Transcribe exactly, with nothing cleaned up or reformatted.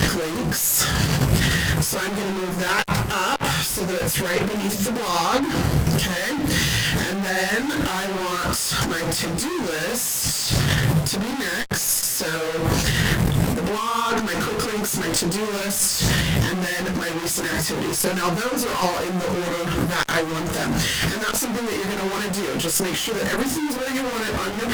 links. So I'm going to move that up so that it's right beneath the blog, okay? And then I want my to-do list to be next. So the blog, my quick links, my to-do list, and then my recent activities. So now those are all in the order that I want them. And that's something that you're going to want to do. Just make sure that everything's where you want it on your